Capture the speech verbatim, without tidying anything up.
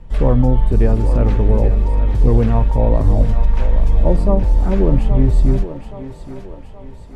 to our move to the other side of the world, where we now call our home. Also, I will introduce you